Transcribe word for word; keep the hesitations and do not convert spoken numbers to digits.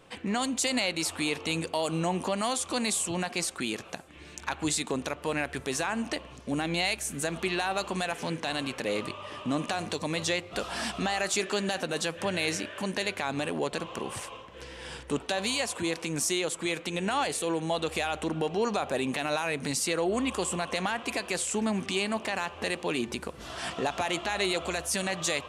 Non ce n'è di squirting o non conosco nessuna che squirta, a cui si contrappone la più pesante. Una mia ex zampillava come la fontana di Trevi, non tanto come getto, ma era circondata da giapponesi con telecamere waterproof. Tuttavia, squirting sì o squirting no è solo un modo che ha la turbobulba per incanalare il pensiero unico su una tematica che assume un pieno carattere politico: la parità di eiaculazione a getto